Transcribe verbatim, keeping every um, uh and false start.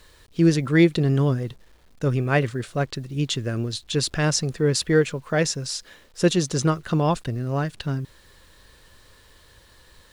He was aggrieved and annoyed, though he might have reflected that each of them was just passing through a spiritual crisis, such as does not come often in a lifetime.